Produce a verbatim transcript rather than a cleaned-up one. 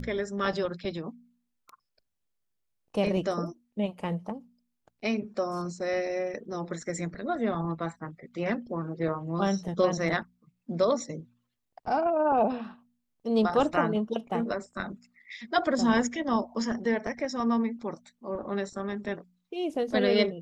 que él es mayor que yo. Qué rico, Entonces, me encanta. entonces, no, pero es que siempre nos llevamos bastante tiempo, nos llevamos ¿Cuánto, doce cuánto? a doce, Ah, no importa, no bastante, es importa. bastante. No, pero sabes Vale. que no, o sea, de verdad que eso no me importa, ho- honestamente no. Sí, son Bueno, solo y en, números.